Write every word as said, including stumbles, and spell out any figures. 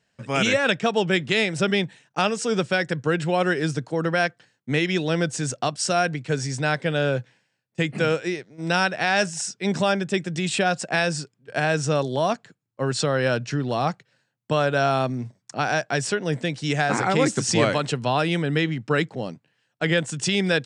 Funny. He had a couple big games. I mean, honestly, the fact that Bridgewater is the quarterback maybe limits his upside because he's not going to take the not as inclined to take the D shots as as uh, Luck or sorry, uh, Drew Lock. But um, I, I certainly think he has a I case like to see play. a bunch of volume and maybe break one against a team that